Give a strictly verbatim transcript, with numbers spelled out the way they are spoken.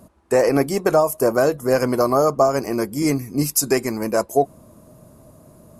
Der Energiebedarf der Welt wäre mit erneuerbaren Energien nicht zu decken, wenn der Pro